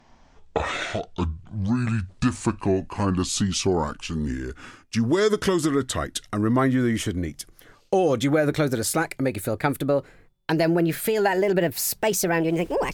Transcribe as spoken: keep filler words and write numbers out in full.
a really difficult kind of seesaw action here. Do you wear the clothes that are tight and remind you that you shouldn't eat? Or do you wear the clothes that are slack and make you feel comfortable, and then when you feel that little bit of space around you and you think, oh,